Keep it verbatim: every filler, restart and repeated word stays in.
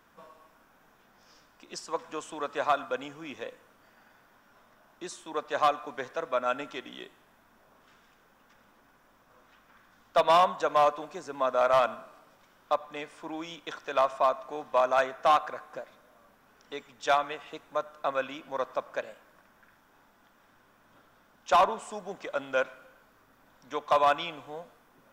कि इस वक्त जो सूरत हाल बनी हुई है, इस सूरत हाल को बेहतर बनाने के लिए तमाम जमातों के जिम्मेदारान अपने फुरूई इख्तिलाफात को बालाए ताक रखकर एक जामे हिकमत अमली मुरतब करें। चारों सूबों के अंदर जो कवानीन हों